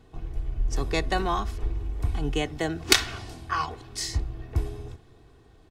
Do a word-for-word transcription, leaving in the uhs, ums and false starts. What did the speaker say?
So get them off and get them out.